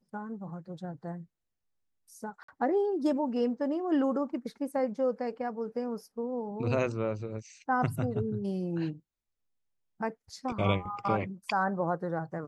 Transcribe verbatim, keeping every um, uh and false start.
नुकसान बहुत हो जाता है। सा... अरे, ये वो गेम तो नहीं, वो लूडो की पिछली साइड जो होता है, क्या बोलते हैं उसको? बस बस बस। सांप सीढ़ी। अच्छा, करेक्ट हाँ, करेक्ट। नुकसान बहुत हो जाता है।